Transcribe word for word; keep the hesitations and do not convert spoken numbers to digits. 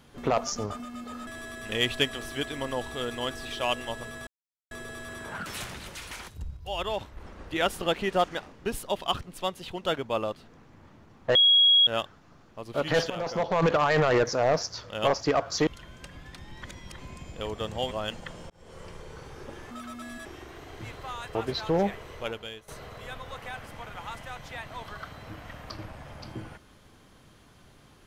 platzen. Nee, ich denke, das wird immer noch äh, neunzig Schaden machen. Oh doch! Die erste Rakete hat mir bis auf achtundzwanzig runtergeballert. Hey. Ja. Also viel testen wir das nochmal mit einer jetzt erst, ja. Was die abzieht. Ja, und dann hau rein. Wo bist du? Bei der Base.